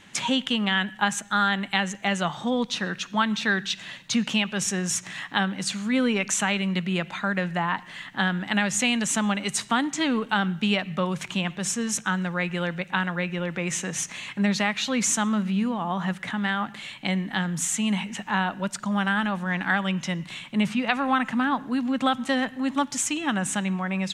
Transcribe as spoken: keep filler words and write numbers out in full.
taking on us on as, as a whole church, one church, two campuses. Um, it's really exciting to be a part of that. Um, and I was saying to someone, it's fun to um, be at both campuses on the regular on a regular basis. And there's actually some of you all have come out and um, seen uh, what's going on over in Arlington. And if you ever want to come out, we would love to. We'd love to see you on a Sunday morning as